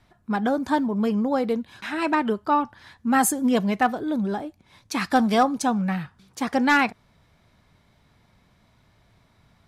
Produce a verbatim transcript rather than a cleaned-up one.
mà đơn thân một mình nuôi đến hai ba đứa con mà sự nghiệp người ta vẫn lừng lẫy, chả cần cái ông chồng nào, chả cần ai.